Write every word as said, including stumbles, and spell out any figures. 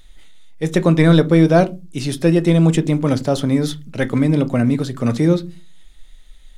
Este contenido le puede ayudar y si usted ya tiene mucho tiempo en los Estados Unidos, recomiéndelo con amigos y conocidos.